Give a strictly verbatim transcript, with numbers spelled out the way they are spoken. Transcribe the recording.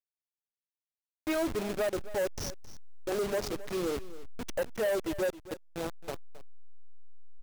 still deliver the God's anonymous opinion, which upheld the death penalty.